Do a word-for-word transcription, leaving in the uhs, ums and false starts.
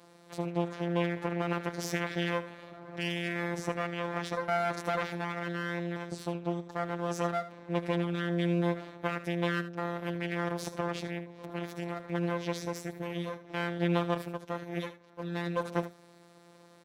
صندوق حماية المناطق السياحية بثمانية عشر اقترحنا على الصندوق على الوزارة مكاننا من اعتماد المليار وستة وعشرين والاقتناء من جلسة استثنائية للنظر في النقطة هذه. النقطة